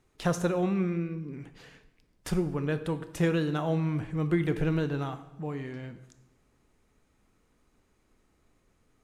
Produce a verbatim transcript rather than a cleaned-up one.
kastade om troendet och teorierna om hur man byggde pyramiderna var ju